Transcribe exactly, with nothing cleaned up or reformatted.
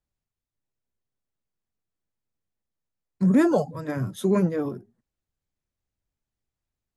レモンがね、すごいんだよ。